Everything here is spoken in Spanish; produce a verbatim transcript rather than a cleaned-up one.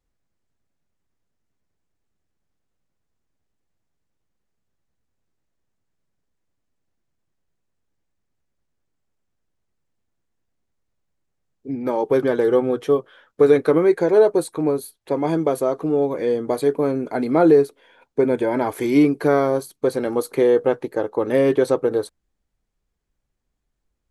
No, pues me alegro mucho. Pues en cambio mi carrera, pues como está más envasada como en base con animales, pues nos llevan a fincas, pues tenemos que practicar con ellos, aprender